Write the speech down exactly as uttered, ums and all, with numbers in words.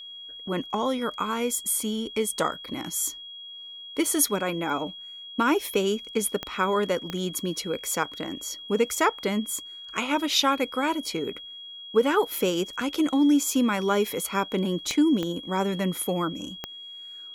when all your eyes see is darkness. This is what I know. My faith is the power that leads me to acceptance. With acceptance, I have a shot at gratitude. Without faith, I can only see my life as happening to me rather than for me.